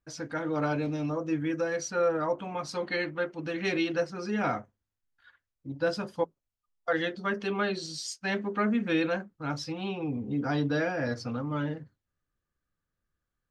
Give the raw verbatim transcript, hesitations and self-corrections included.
essa carga horária menor devido a essa automação que a gente vai poder gerir dessas I A. E dessa forma, a gente vai ter mais tempo para viver, né? Assim, a ideia é essa, né? Mas